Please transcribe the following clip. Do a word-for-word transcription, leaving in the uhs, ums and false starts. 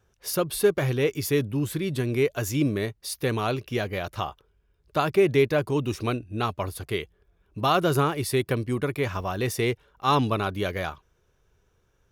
سب سے پہلے اسے دوسری جنگ عظیم میں استعمال کیا گیا تھا تاکہ ڈیٹا کو دشمن نہ پڑھ سکے بعد ازاں اسے کمپیوٹر کے حوالے سے عام بنا دیا گیا۔